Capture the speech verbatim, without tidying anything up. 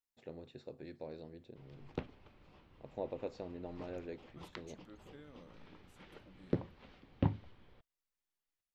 La moitié sera payée par les invités. Mais... Après, on va pas faire ça un énorme mariage avec plus de quinze ans. Tu peux faire, euh, c'est trop bien.